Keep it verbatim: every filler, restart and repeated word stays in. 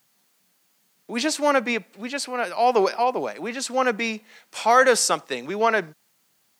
We just want to be, we just want to, all the way, all the way. We just want to be part of something. We want to